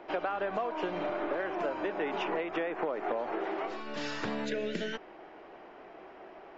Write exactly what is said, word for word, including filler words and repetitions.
About emotion, there's the vintage A J Foyt, Paul.